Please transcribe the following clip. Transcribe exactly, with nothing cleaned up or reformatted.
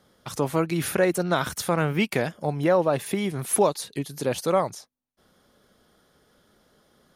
Slachtoffer gie freed de nacht foar in wike om healwei fiven fuort út it restaurant.